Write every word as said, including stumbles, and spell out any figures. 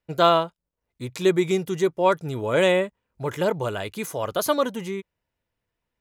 सांगता, इतले बेगीन तुजें पोट निवळ्ळें म्हटल्यार भलायकी फॉर्त आसा मरे तुजी.